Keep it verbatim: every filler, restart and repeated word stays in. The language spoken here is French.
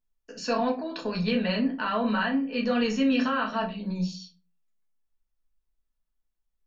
Se rencontre au Yémen, à Oman et dans les Émirats arabes unis.